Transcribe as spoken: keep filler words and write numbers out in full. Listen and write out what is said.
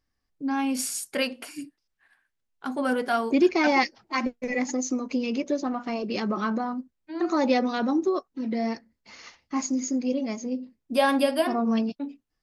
Nice trick. Aku baru tahu. Jadi Aku kayak ada rasa smokingnya gitu sama kayak di abang-abang. Kan hmm, kalau di abang-abang tuh ada khasnya sendiri nggak sih jangan-jangan aromanya?